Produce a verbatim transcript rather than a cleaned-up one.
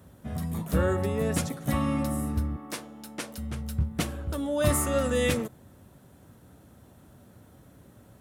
Impervious to grief, I'm whistling.